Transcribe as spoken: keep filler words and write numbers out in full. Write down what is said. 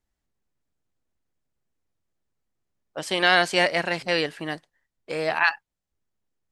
Pues sí, nada, sí, es re heavy al final. Eh, ah,